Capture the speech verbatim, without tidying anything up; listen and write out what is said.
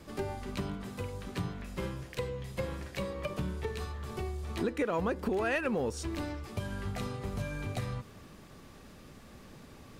Look at all my cool animals.